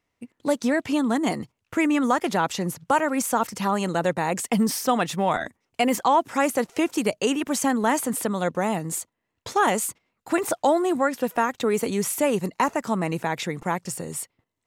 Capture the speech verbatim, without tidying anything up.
Like European linen, premium luggage options, buttery soft Italian leather bags, and so much more. And is all priced at fifty to eighty percent less than similar brands. Plus, Quince only works with factories that use safe and ethical manufacturing practices.